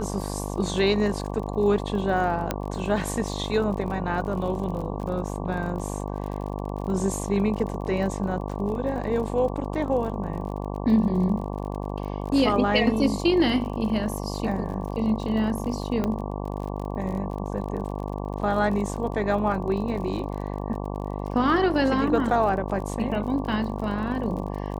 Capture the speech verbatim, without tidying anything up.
os, os gêneros que tu curte, já, tu já assistiu, não tem mais nada novo no, nos, nas, nos streaming que tu tem assinatura, eu vou pro terror, né? Uhum. E, e reassistir, em... né? E reassistir é. coisas que a gente já assistiu. É, com certeza. Falar nisso, vou pegar uma aguinha ali. Claro, vai lá. Te ligo outra hora, pode ser? Fica à vontade, claro.